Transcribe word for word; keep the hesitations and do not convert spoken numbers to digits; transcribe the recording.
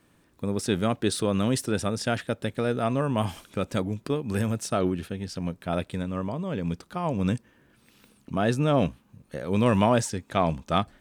Quando você vê uma pessoa não estressada, você acha que até que ela é anormal, que ela tem algum problema de saúde. Fala que esse cara aqui não é normal, não, ele é muito calmo, né? Mas não, é, o normal é ser calmo, tá?